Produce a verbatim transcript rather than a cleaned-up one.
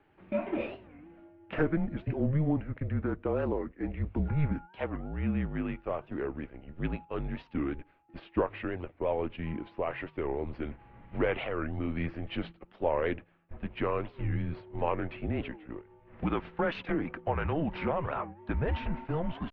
Kevin is the only one who can do that dialogue, and you believe it. Kevin really, really thought through everything. He really understood the structure and mythology of slasher films and red herring movies and just applied the John Hughes modern teenager to it. With a fresh take on an old genre, Dimension Films was